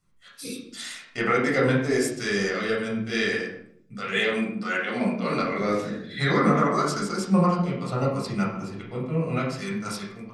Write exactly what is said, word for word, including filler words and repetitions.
Y prácticamente, este, obviamente, dolería un, dolería un montón, la verdad. Y bueno, la verdad es, es, es lo malo que me pasó en la cocina. Pues si le cuento un accidente así como